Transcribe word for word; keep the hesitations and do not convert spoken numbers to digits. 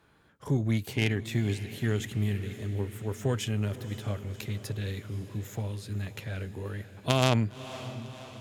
who we cater to is the Heroes community, and we're, we're fortunate enough to be talking with Kate today, who who falls in that category. Um,